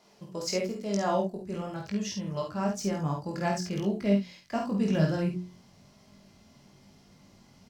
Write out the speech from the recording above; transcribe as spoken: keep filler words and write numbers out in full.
Posjetitelja okupilo na ključnim lokacijama oko gradske luke kako bi gledali